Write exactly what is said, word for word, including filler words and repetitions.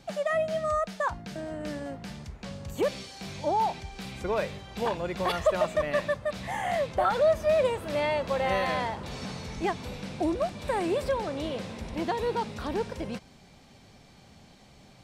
左に回った。ギュッ、お、すごい、もう乗りこなしてますね。楽しいですねこれ、ね、いや思った以上にペダルが軽くてびっくり。